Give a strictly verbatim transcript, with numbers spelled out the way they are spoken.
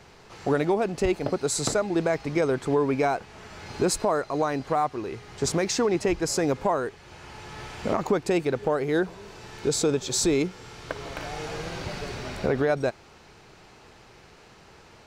We're going to go ahead and take and put this assembly back together to where we got this part aligned properly. Just make sure when you take this thing apart, and I'll quick take it apart here, just so that you see. Gotta grab that